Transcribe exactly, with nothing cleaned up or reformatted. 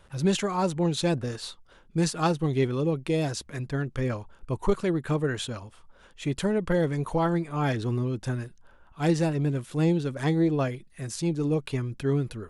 As Mister Osborne said this, Miss Osborne gave a little gasp and turned pale, but quickly recovered herself. She turned a pair of inquiring eyes on the lieutenant, eyes that emitted flames of angry light and seemed to look him through and through.